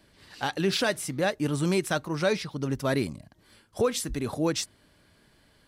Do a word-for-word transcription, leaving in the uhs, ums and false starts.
А лишать себя и, разумеется, окружающих удовлетворения. Хочется — перехочется.